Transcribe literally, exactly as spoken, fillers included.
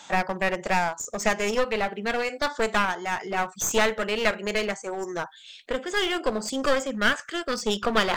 para comprar entradas. O sea, te digo que la primera venta fue ta, la, la oficial, poner la primera y la segunda. Pero después salieron como cinco veces más, creo que conseguí como a la